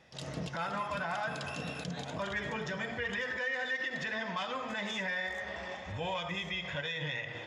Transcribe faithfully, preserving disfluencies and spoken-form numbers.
कानों पर हाथ और बिल्कुल जमीन पे लेट गए हैं, लेकिन जिन्हें मालूम नहीं है वो अभी भी खड़े हैं।